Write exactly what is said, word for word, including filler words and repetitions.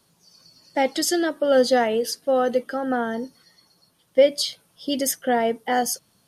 Peterson apologized for the command, which he described as